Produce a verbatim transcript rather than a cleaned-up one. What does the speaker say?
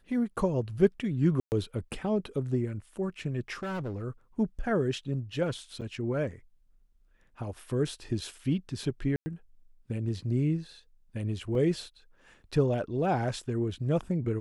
He recalled Victor Hugo's account of the unfortunate traveler who perished in just such a way. How first his feet disappeared, then his knees, then his waist, till at last there was nothing but a